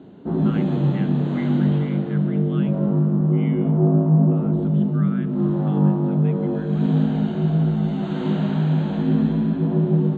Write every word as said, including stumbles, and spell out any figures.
nine to ten. We appreciate every like, view, uh, subscribe, comment, so thank you very much.